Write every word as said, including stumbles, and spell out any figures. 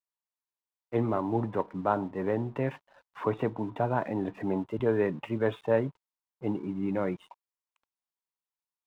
Emma Murdoch Van Deventer fue sepultada en el cementerio de Riverside en Illinois.